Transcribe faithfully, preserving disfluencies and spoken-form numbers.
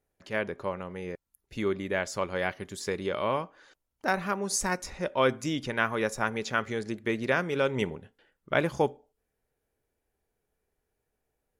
کرده کارنامه پیولی در سالهای اخیر تو سری آ در همون سطح عادی که نهایت سهمیه چمپیونز لیگ بگیرن میلان میمونه. ولی خب